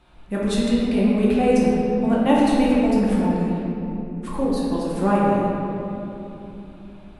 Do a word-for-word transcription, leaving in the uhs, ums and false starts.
We are returning a week later, on that never-to-be-forgotten Friday. Of course, it was a Friday.